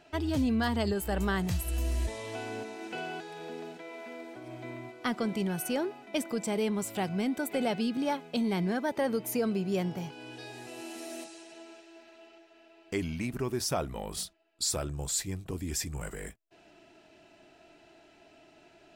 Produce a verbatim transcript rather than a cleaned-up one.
y animar a los hermanos. A continuación, escucharemos fragmentos de la Biblia en la Nueva Traducción Viviente. El libro de Salmos, Salmo ciento diecinueve.